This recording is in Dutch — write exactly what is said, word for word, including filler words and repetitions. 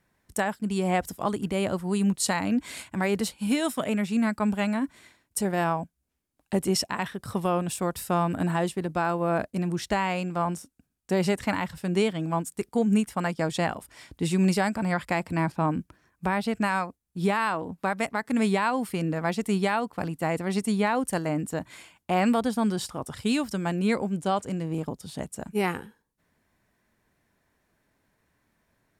overtuigingen die je hebt of alle ideeën over hoe je moet zijn. En waar je dus heel veel energie naar kan brengen. Terwijl het is eigenlijk gewoon een soort van een huis willen bouwen in een woestijn. Want er zit geen eigen fundering. Want dit komt niet vanuit jouzelf. Dus Human Design kan heel erg kijken naar van waar zit nou jou? Waar, waar kunnen we jou vinden? Waar zitten jouw kwaliteiten? Waar zitten jouw talenten? En wat is dan de strategie of de manier om dat in de wereld te zetten? Ja.